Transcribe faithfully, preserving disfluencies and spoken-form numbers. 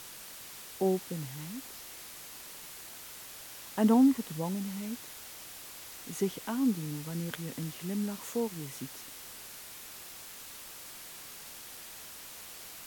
openheid en ongedwongenheid zich aandienen wanneer je een glimlach voor je ziet.